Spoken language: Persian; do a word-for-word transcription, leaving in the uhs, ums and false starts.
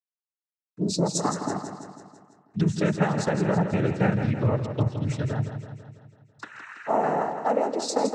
دوست فرانسوی را پیدا کردی باید آفون شدن.